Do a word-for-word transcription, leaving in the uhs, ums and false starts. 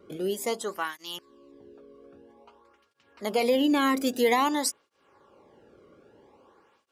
Luisa Giovanni. La Gallerina Arti Tirana